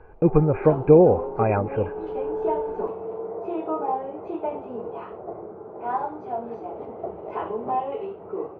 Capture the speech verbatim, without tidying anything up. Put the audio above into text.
Open the front door, I answered.